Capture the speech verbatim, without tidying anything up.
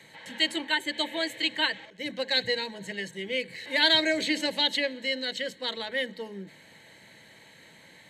Sunteți un casetofon stricat. Din păcate n-am înțeles nimic, iar am reușit să facem din acest parlament un